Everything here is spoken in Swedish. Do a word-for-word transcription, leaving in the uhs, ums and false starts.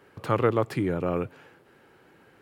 Att han relaterar